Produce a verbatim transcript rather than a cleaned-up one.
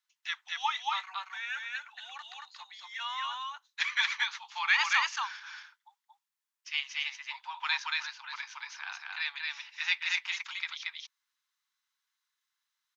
Te voy a romper el orto, ¿sabías? ¿Por eso? Sí, sí, sí, sí, por, por eso, por eso, por eso, por eso, créeme, créeme, ese, ese, ese clip que dije.